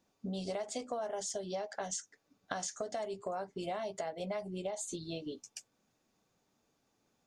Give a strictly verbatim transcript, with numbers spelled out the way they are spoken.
Migratzeko arrazoiak ask, askotarikoak dira eta denak dira zilegi.